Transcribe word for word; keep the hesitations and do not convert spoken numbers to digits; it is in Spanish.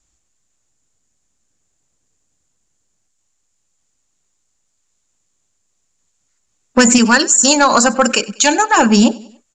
Pues igual sí, ¿no? O sea, porque yo no la vi,